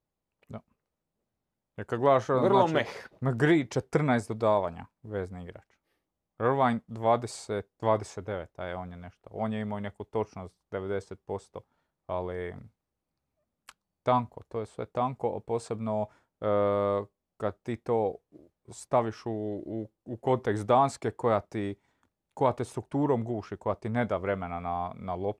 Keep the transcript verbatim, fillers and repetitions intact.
Da. Jer kad gledaš, vrlo znači, meh. McGree četrnaest dodavanja, vezni igrač. Irvine dvadeset, dvadeset devet, a je on je nešto. On je imao neku točnost devedeset posto, ali tanko, to je sve tanko, posebno e, kad ti to staviš u, u, u kontekst Danske koja ti koja te strukturom guši, koja ti ne da vremena na, na loptu.